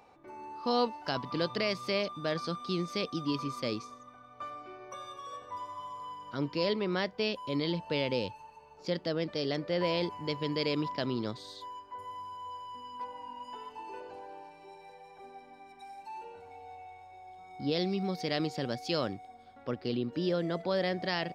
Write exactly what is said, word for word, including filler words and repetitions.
Job capítulo trece, versos quince y dieciséis. Aunque él me mate, en él esperaré. Ciertamente delante de él defenderé mis caminos. Y él mismo será mi salvación, porque el impío no podrá entrar